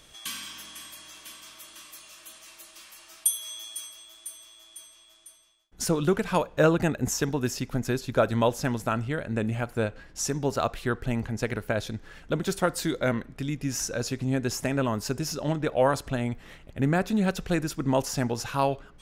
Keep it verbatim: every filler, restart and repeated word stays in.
So look at how elegant and simple this sequence is. You got your multi-samples down here, and then you have the cymbals up here playing consecutive fashion. Let me just try to um, delete these uh, so you can hear the standalone. So this is only the auras playing. And imagine you had to play this with multi-samples, how